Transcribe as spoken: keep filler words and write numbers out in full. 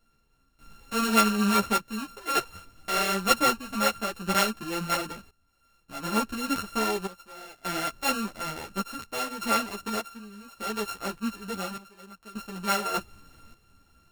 En we zijn nu heel creatief. Uh, wat hoop ik nog te bereiken hiermede? Nou, we hopen in ieder geval dat we uh, en uh, dat zichtbaarder zijn als de nationalisten. En dat ook niet iedereen alleen maar kent van de blauwe